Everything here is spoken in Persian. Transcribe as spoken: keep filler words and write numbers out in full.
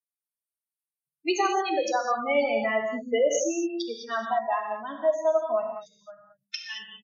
می توانیم به جوامع نزدیک برسیم که کمتر بهره‌مند هستند و کمکشون کنیم.